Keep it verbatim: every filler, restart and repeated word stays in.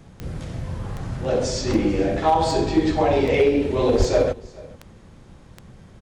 Let's see, uh, comps at two twenty-eight, we'll accept